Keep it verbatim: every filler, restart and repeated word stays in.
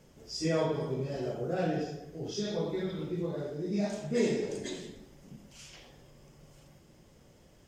sea oportunidades laborales o sea cualquier otro tipo de característica, debe.